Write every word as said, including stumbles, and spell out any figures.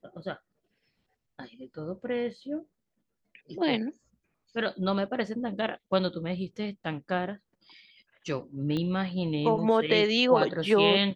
O sea, hay de todo precio. Bueno. Pero no me parecen tan caras. Cuando tú me dijiste tan caras, yo me imaginé, como no sé, te digo, cuatrocientos,